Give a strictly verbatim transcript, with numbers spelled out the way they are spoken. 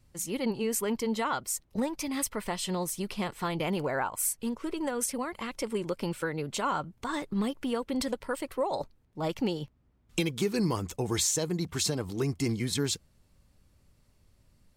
You didn't use LinkedIn Jobs. LinkedIn has professionals you can't find anywhere else, including those who aren't actively looking for a new job, but might be open to the perfect role, like me. In a given month, over seventy percent of LinkedIn users